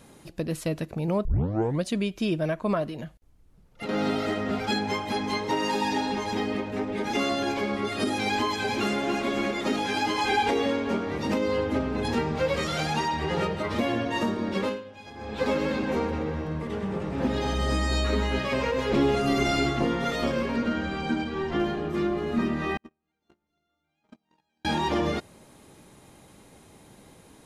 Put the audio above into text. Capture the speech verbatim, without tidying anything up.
pedesetak minuta će biti Ivana Komadina.